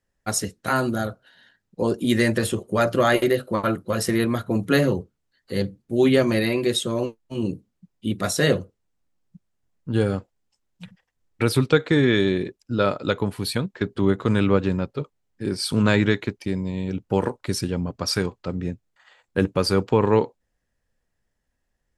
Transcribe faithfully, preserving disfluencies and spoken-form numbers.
más estándar? O- y de entre sus cuatro aires, ¿cuál, cuál sería el más complejo? Eh, puya, merengue, son y paseo. Ya. Resulta que la, la confusión que tuve con el vallenato es un aire que tiene el porro que se llama paseo también. El paseo porro